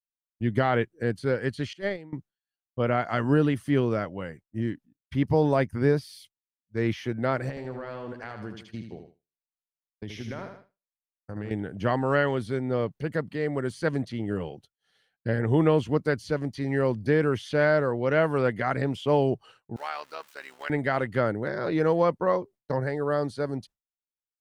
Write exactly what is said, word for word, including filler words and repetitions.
You got it. It's a, it's a shame, but I, I really feel that way. You people like this, they should not hang around average people. They should not. I mean, John Moran was in the pickup game with a seventeen-year-old. And who knows what that seventeen-year-old did or said or whatever that got him so riled up that he went and got a gun. Well, you know what, bro? Don't hang around seventeen.